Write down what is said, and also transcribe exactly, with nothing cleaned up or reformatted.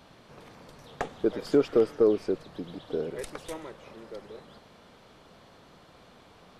Это все, что осталось от этой гитары. А если сломать, что не так, да?